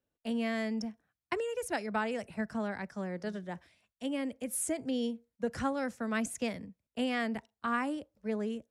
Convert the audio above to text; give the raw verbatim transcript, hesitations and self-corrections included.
And I mean, I guess about your body, like hair color, eye color, da, da, da. And it sent me the color for my skin. And I really